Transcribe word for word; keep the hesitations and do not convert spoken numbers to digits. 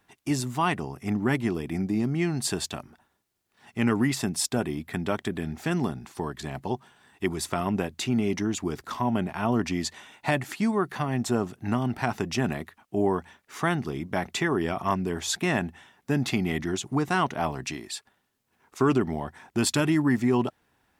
is vital in regulating the immune system. In a recent study conducted in Finland, for example, it was found that teenagers with common allergies had fewer kinds of non-pathogenic or friendly bacteria on their skin than teenagers without allergies. Furthermore, the study revealed